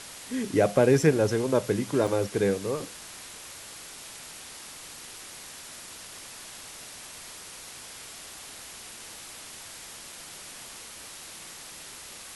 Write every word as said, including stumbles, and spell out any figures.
Y aparece en la segunda película más, creo, ¿no?